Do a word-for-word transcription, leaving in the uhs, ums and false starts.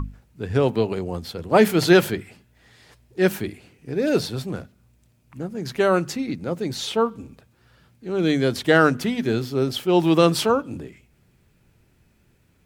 The hillbilly once said, life is iffy. Iffy. It is, isn't it? Nothing's guaranteed. Nothing's certain. The only thing that's guaranteed is that it's filled with uncertainty.